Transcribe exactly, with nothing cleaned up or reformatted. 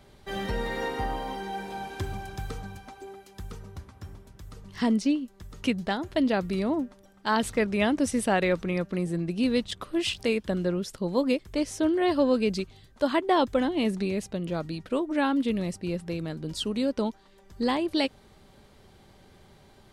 ਹਾਂਜੀ, ਕਿੱਦਾਂ ਪੰਜਾਬੀਓ? ਆਸ ਕਰਦੀ ਹਾਂ ਤੁਸੀਂ ਸਾਰੇ ਆਪਣੀ ਆਪਣੀ ਜ਼ਿੰਦਗੀ ਵਿੱਚ ਖੁਸ਼ ਤੇ ਤੰਦਰੁਸਤ ਹੋਵੋਗੇ ਤੇ ਸੁਣ ਰਹੇ ਹੋਵੋਗੇ ਜੀ ਤੁਹਾਡਾ ਆਪਣਾ S B S Punjabi programme, ਜਿਹਨੂੰ ਐਸ ਬੀ ਐਸ ਦੇ ਮੈਲਬਨ ਸਟੂਡੀਓ ਤੋਂ ਲਾਈਵ ਲੈ